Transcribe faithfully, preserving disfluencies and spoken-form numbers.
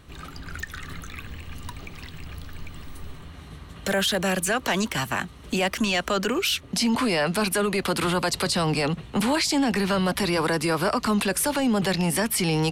Proszę bardzo, pani kawa. Jak mija podróż? Dziękuję, bardzo lubię podróżować pociągiem. Właśnie nagrywam materiał radiowy o kompleksowej modernizacji linii